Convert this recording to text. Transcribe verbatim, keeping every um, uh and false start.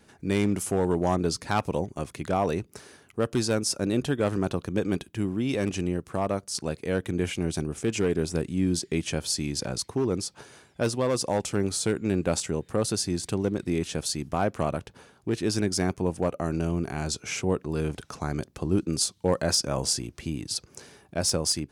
named for Rwanda's capital of Kigali, represents an intergovernmental commitment to re-engineer products like air conditioners and refrigerators that use H F Cs as coolants, as well as altering certain industrial processes to limit the H F C byproduct, which is an example of what are known as short-lived climate pollutants, or S L C Ps. S L C